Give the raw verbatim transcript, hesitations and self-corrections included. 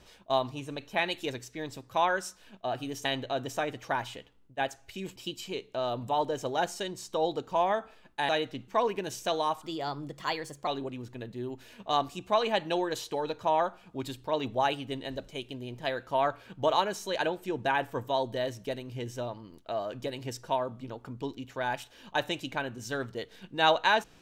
Um, he's a mechanic. He has experience with cars. Uh, he just and uh, decided to trash it. That's pure teach um, Valdez a lesson. Stole the car. Decided to probably gonna sell off the um the tires. That's probably what he was gonna do. Um, he probably had nowhere to store the car, which is probably why he didn't end up taking the entire car. But honestly, I don't feel bad for Valdez getting his um uh getting his car you know completely trashed. I think he kind of deserved it. Now, as